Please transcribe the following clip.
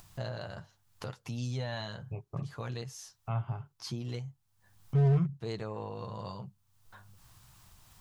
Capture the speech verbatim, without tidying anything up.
ah, tortilla, Esto. frijoles, Ajá. chile, Ujú. pero